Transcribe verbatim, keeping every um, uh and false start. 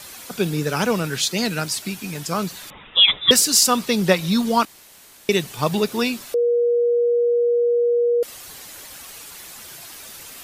up in me that I don't understand, and I'm speaking in tongues. This is something that you want publicly.